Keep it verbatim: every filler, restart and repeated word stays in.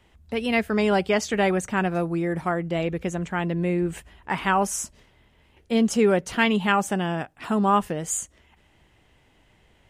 But, you know, for me, like yesterday was kind of a weird, hard day because I'm trying to move a house into a tiny house and a home office.